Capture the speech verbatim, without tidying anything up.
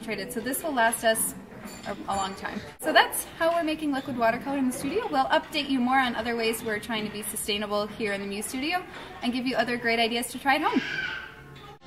So this will last us a, a long time. So that's how we're making liquid watercolor in the studio. We'll update you more on other ways we're trying to be sustainable here in the Muse Studio and give you other great ideas to try at home.